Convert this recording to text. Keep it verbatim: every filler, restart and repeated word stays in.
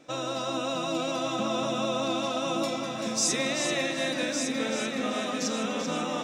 Seneden